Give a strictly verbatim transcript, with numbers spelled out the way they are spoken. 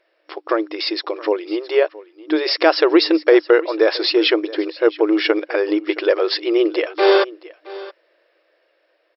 for chronic disease control in India to discuss a recent paper on the association between air pollution and lipid levels in India.